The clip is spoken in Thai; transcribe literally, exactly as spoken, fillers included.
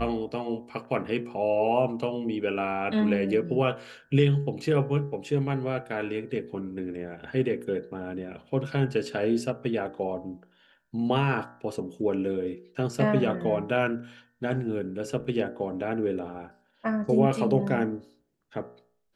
ต้องต้องพักผ่อนให้พร้อมต้องมีเวลาอืดูแลเยอะเพราะว่ามเลี้ยงผมเชื่อว่าผมเชื่อมั่นว่าการเลี้ยงเด็กคนหนึ่งเนี่ยให้เด็กเกิดมาเนี่ยค่อนข้างจะใช้ทรัพยากรมากพอสมควรเลยทั้งทรัอ่พยากราด้านด้านเงินและทรัพยากรด้านเวลาอ่าจเพราะว่าเขาริงต้องการครับ